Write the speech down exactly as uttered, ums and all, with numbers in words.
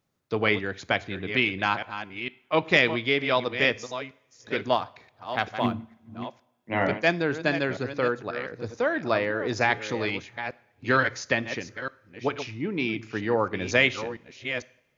the way you're expecting it to be. Not, okay, we gave you all the bits. Good luck. Have fun. All right. But then there's then there's a third layer. The third layer is actually your extension, what you need for your organization.